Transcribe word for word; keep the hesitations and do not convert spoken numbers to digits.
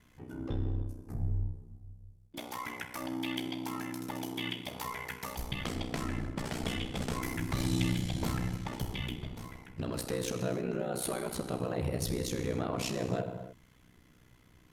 नमस्ते श्रोताबिन्द, स्वागत छ तपाईलाई एसबीएस रेडियोमा अस्ट्रेलिया भर।